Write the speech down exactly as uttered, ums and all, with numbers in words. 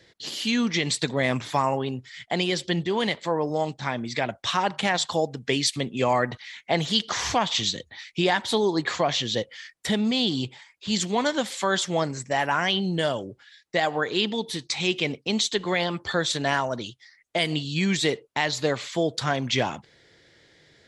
huge Instagram following, and he has been doing it for a long time. He's got a podcast called The Basement Yard, and he crushes it. He absolutely crushes it. To me, he's one of the first ones that I know that were able to take an Instagram personality and use it as their full-time job.